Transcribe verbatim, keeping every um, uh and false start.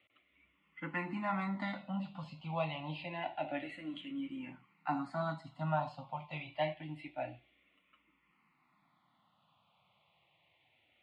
Repentinamente, un dispositivo alienígena aparece en ingeniería, adosado al sistema de soporte vital principal.